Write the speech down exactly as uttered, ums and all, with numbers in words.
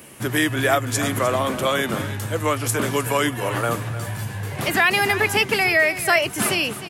The people you haven't seen for a long time, and everyone's just in a good vibe going around. Is there anyone in particular you're excited to see?